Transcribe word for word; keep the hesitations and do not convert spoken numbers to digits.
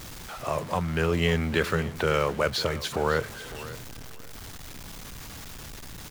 a, a million different uh, websites for it.